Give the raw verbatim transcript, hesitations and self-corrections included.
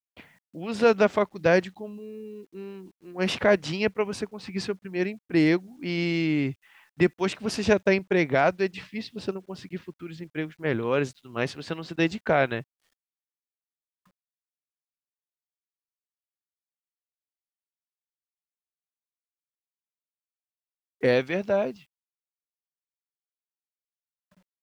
usa da faculdade como um, um, uma escadinha para você conseguir seu primeiro emprego e depois que você já está empregado, é difícil você não conseguir futuros empregos melhores e tudo mais se você não se dedicar, né? É verdade.